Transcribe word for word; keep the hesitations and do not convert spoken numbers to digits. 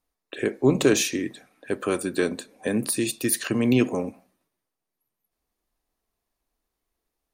Der Unterschied, Herr Präsident, nennt sich Diskriminierung.